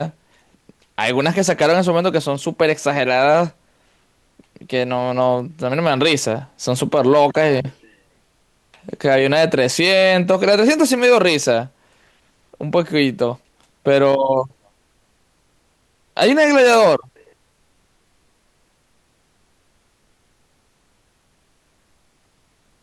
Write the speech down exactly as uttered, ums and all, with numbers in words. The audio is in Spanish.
Hay algunas que sacaron en su momento que son súper exageradas, que no, no, a mí no me dan risa. Son súper locas. y- Que hay una de trescientos que la de trescientos sí me dio risa, un poquito. Pero hay una de Gladiador.